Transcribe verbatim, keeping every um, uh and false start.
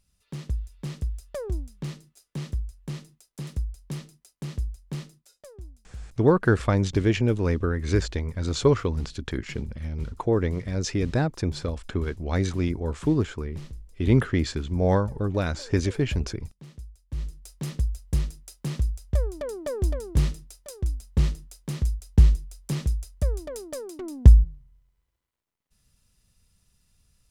The worker finds division of labor existing as a social institution, and according as he adapts himself to it wisely or foolishly, it increases more or less his efficiency.